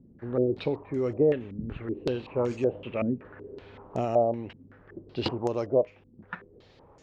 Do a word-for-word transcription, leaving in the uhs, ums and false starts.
I'm going to talk to you again, as we showed yesterday. Um, this is what I got